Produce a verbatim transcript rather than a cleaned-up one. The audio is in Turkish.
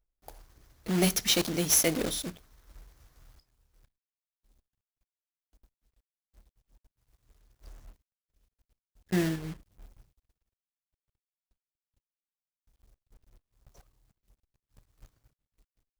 net bir şekilde hissediyorsun. Hmm.